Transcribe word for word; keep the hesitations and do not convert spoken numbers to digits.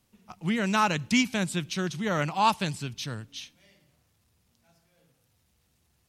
We are not a defensive church. We are an offensive church.